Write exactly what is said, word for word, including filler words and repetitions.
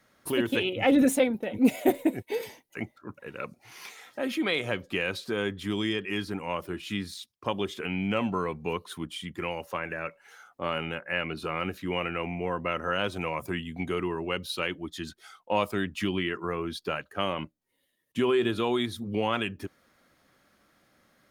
Clear thing. I did the same thing. Things right up. As you may have guessed, uh, Juliet is an author. She's published a number of books, which you can all find out on Amazon. If you want to know more about her as an author, you can go to her website, which is author juliet rose dot com. Juliet has always wanted to